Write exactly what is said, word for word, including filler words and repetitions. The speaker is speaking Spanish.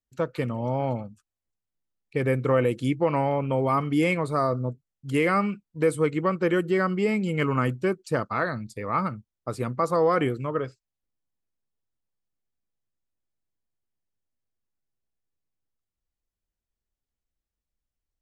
que no, que dentro del equipo no, no van bien, o sea, no llegan de su equipo anterior, llegan bien y en el United se apagan, se bajan. Así han pasado varios, ¿no crees?